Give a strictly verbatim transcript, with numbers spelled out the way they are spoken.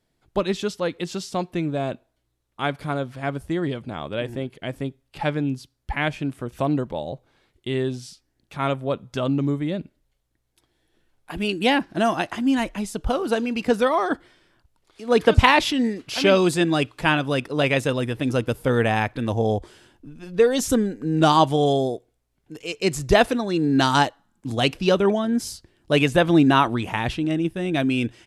But it's just like it's just something that I've kind of have a theory of now that mm-hmm. I think I think Kevin's passion for Thunderball is kind of what done the movie in. I mean, yeah, I know. I, I mean, I, I suppose. I mean, because there are like the passion shows I mean, in like kind of like like I said, like the things like the third act and the whole. There is some novel. It's definitely not like the other ones. Like, it's definitely not rehashing anything. I mean,